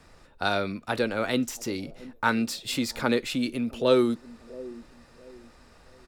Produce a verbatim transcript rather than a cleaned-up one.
um, I don't know, entity, and she's kind of, she implodes